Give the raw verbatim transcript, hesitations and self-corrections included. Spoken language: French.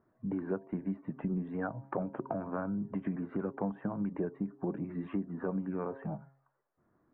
Des activistes tunisiens tentent en vain d'utiliser l'attention médiatique pour exiger des améliorations.